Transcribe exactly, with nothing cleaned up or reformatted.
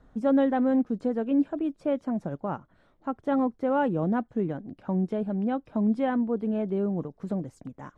비전을 담은 구체적인 협의체 창설과 확장 억제와 연합훈련, 경제협력, 경제안보 등의 내용으로 구성됐습니다.